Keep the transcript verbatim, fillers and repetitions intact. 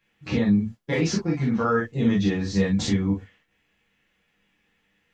can basically convert images into